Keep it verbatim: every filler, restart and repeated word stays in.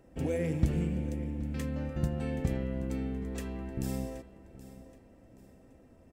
Way.